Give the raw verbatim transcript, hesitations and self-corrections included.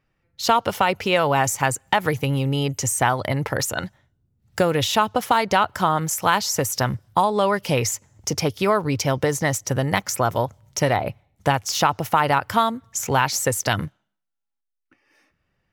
Shopify P O S has everything you need to sell in person. Go to shopify.com slash system, all lowercase, to take your retail business to the next level today. That's shopify.com slash system.